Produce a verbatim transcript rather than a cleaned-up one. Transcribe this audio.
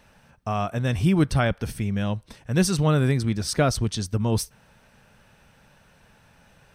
Uh, and then he would tie up the female. And this is one of the things we discuss, which is the most